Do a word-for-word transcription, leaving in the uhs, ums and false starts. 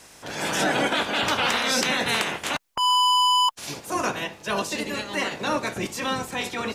そうだね。じゃあお尻で塗って、なおかつ一番最強に